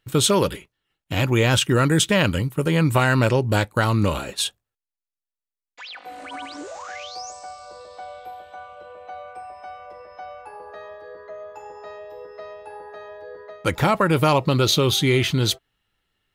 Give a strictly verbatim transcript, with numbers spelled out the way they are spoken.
facility, and we ask your understanding for the environmental background noise. The Copper Development Association is